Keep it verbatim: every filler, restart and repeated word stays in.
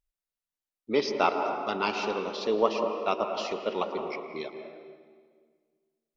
Més tard va nàixer la seva sobtada passió per la filosofia.